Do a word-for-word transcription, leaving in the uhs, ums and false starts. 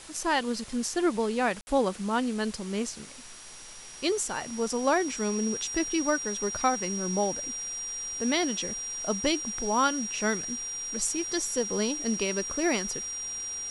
Outside was a considerable yard full of monumental masonry. Inside was a large room in which fifty workers were carving or molding. The manager, a big blonde German, received us civilly and gave a clear answer.